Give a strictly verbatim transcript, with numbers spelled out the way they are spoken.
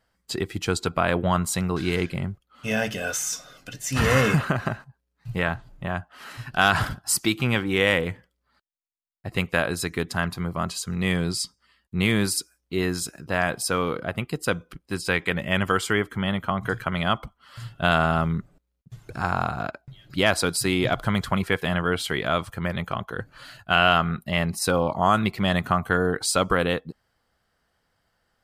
to, if you chose to buy one single E A game. Yeah, I guess, but it's E A. yeah, yeah. Uh, speaking of E A, I think that is a good time to move on to some news. News is that, so I think it's a there's like an anniversary of Command and Conquer coming up. Um, uh, yeah, so it's the upcoming twenty-fifth anniversary of Command and Conquer. Um, and so on the Command and Conquer subreddit,